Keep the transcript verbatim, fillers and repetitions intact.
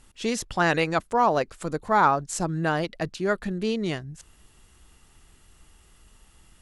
She's planning a frolic for the crowd some night at your convenience.